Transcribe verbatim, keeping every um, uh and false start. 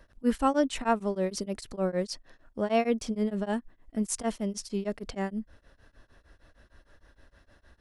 We followed travelers and explorers, Laird to Nineveh, and Stephens to Yucatan.